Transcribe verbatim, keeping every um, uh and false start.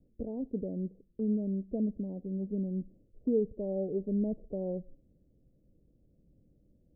sprake bent in een kennismaking of in een sales call of een match call.